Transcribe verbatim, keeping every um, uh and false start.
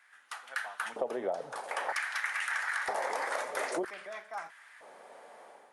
Muito obrigado.